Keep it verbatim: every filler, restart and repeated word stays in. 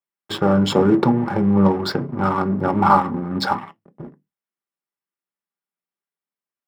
上水東慶路食晏飲下午茶